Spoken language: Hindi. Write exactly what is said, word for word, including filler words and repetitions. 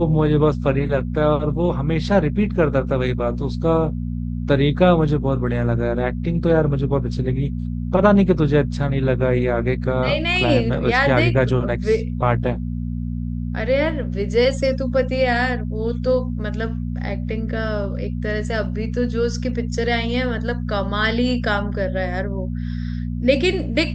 वो मुझे बहुत फनी लगता है, और वो हमेशा रिपीट करता था वही बात, उसका तरीका मुझे बहुत बढ़िया लगा यार। एक्टिंग तो यार मुझे बहुत अच्छी लगी। पता नहीं कि तुझे अच्छा नहीं लगा ये आगे का नहीं क्लाइम, नहीं उसके यार आगे का देख जो नेक्स्ट वि- पार्ट है। अरे यार विजय सेतुपति यार वो तो मतलब एक्टिंग का एक तरह से अभी तो जो उसकी पिक्चरें आई हैं मतलब कमाल ही काम कर रहा है यार वो। लेकिन देख